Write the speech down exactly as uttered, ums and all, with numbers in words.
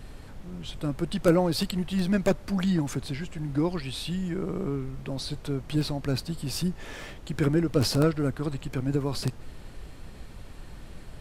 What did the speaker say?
C'est un petit palan ici qui n'utilise même pas de poulie en fait, c'est juste une gorge ici, euh, dans cette pièce en plastique ici, qui permet le passage de la corde et qui permet d'avoir ces